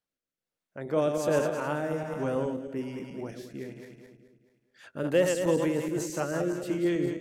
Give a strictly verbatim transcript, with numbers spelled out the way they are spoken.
And God said, I will be with you. And this will be the sign to you